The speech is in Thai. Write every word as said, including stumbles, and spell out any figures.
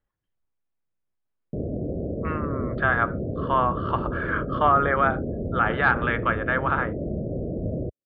อืมใช่ครับข้อข้อข้อเรียกว่าหลายอย่างเลยกว่าจะได้ไหว้